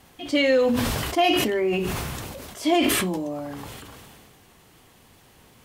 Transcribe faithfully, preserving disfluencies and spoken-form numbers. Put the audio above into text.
two, take three, take four.